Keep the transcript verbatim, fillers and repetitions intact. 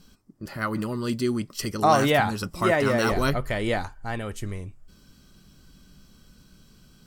how we normally do. We take a oh, left yeah. and there's a park yeah, down yeah, that yeah. way. Okay, yeah. I know what you mean.